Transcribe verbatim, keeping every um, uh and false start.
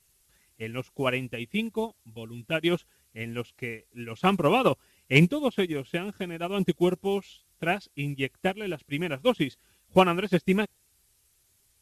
en los cuarenta y cinco voluntarios en los que los han probado. En todos ellos se han generado anticuerpos tras inyectarle las primeras dosis. Juan Andrés estima